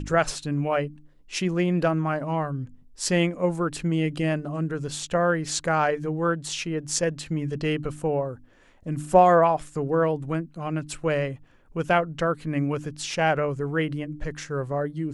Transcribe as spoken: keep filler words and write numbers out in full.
dressed in white. She leaned on my arm, saying over to me again under the starry sky the words she had said to me the day before, and far off the world went on its way, without darkening with its shadow the radiant picture of our youth.